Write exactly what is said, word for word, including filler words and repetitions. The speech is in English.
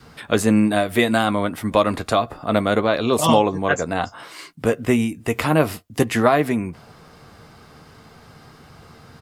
I was in uh, Vietnam. I went from bottom to top on a motorbike, a little smaller oh, than what I got now. But the, the kind of, the driving